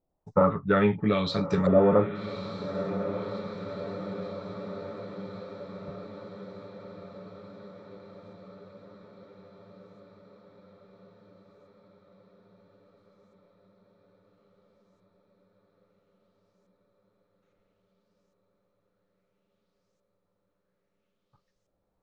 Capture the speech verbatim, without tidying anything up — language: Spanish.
estar ya vinculados al tema laboral.